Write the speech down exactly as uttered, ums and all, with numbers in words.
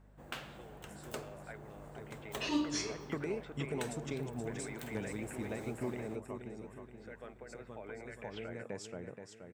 Today, you can also change modes whenever you feel like, including in the throttling. So at one point I was following a test rider.